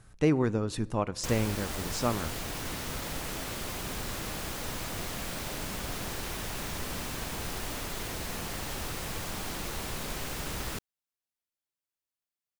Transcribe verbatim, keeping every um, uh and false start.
They were those who thought of staying there for the summer.